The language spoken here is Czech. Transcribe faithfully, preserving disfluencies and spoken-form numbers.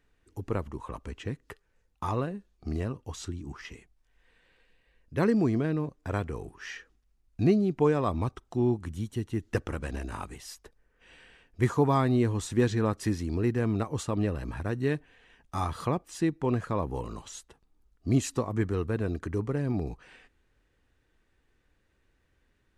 Opravdu chlapeček, ale měl oslí uši. Dali mu jméno Radouš. Nyní pojala matku k dítěti teprve nenávist. Vychování jeho svěřila cizím lidem na osamělém hradě a chlapci ponechala volnost. Místo, aby byl veden k dobrému,